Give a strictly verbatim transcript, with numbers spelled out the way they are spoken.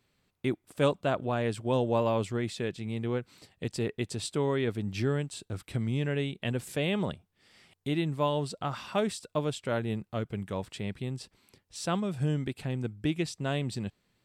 it felt that way as well while I was researching into it. It's a, it's a story of endurance, of community, and of family. It involves a host of Australian Open golf champions, some of whom became the biggest names in